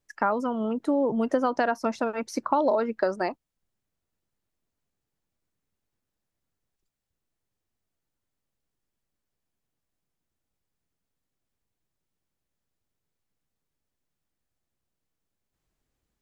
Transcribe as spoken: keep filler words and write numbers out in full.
causam muito, muitas alterações também psicológicas, né?